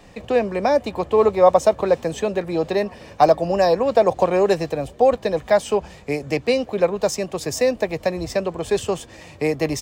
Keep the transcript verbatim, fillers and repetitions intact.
Esto es emblemático, todo lo que va a pasar con la extensión del biotren a la comuna de Lota, los corredores de transporte, en el caso eh, de Penco y la ruta ciento sesenta, que están iniciando procesos eh, de